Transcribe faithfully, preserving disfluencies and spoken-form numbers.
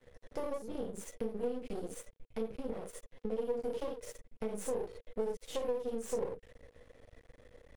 Those beans and green peas and peanuts made into cakes and served with sugar cane syrup.